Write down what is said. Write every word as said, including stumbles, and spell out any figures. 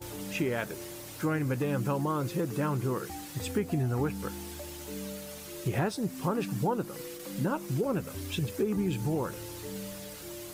she added, drawing Madame Valmont's head down to her and speaking in a whisper. He hasn't punished one of them, not one of them, since baby was born.